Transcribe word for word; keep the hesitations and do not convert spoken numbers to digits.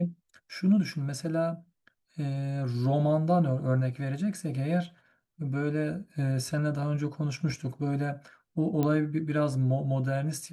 Şunu düşün mesela, eee, romandan ö örnek vereceksek eğer, böyle, eee, seninle daha önce konuşmuştuk, böyle, o olay bi biraz mo modernist